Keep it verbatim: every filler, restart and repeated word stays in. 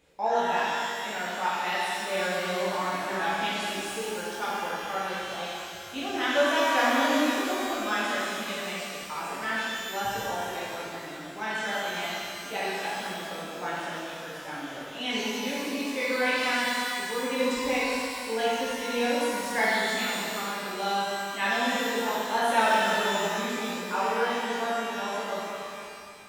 all of that in our process where they will on through a fantasy sleep or chalkboard parlay play. If you don't have those apps, download them. You can look at LineStar so you can get a nice deposit match. Plus, you'll also get one time in LineStar, and then you got to use that promo code LineStar when you first download. And if you do a huge favor right now, before we get into picks, like this video, subscribe to the channel, and comment below. Not only does it help us out in the world of YouTube algorithm, but also